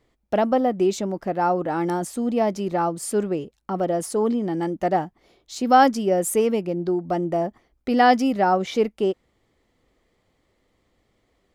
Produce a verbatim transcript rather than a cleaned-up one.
ಪ್ರಬಲ ದೇಶಮುಖ ರಾವ್ ರಾಣಾ ಸೂರ್ಯಾಜಿ ರಾವ್ ಸುರ್ವೆ ಅವರ ಸೋಲಿನ ನಂತರ ಶಿವಾಜಿಯ ಸೇವೆಗೆಂದು ಬಂದ ಪಿಲಾಜಿರಾವ್ ಶಿರ್ಕೆ